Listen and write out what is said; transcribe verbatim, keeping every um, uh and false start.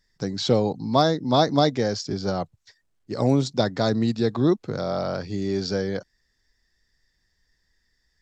things. So my my my guest is uh he owns That Guy Media Group. Uh, he is a